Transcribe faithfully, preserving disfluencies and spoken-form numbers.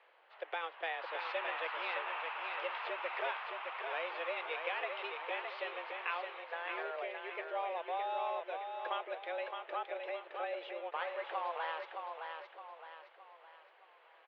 The bounce pass of Simmons again. Gets to the cup. Lays it in. You got to keep Ben Simmons out nine early. You can draw up all the complicated, complicated plays you want. Might recall last call, last call.